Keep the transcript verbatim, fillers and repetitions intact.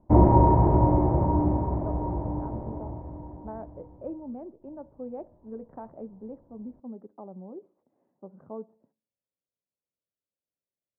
Maar één moment in dat project wil ik graag even belichten, want die vond ik het allermooist. Dat was een groot